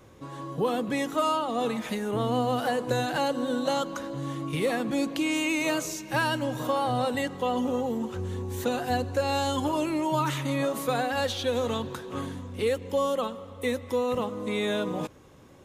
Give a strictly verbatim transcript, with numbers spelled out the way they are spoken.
وبغار حراء تألق يبكي يسأل خالقه، فأتاه الوحي فأشرق. اقرأ اقرأ يا محمد.